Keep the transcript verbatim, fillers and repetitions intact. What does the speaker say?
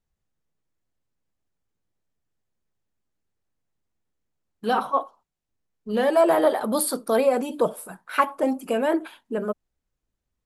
لا خ... لا لا لا لا لا، بص الطريقة دي تحفة حتى انت كمان. لما